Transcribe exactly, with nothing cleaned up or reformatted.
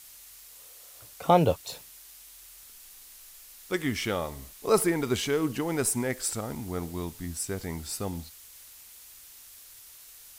Conduct. Thank you, Sean. Well, that's the end of the show. Join us next time when we'll be setting some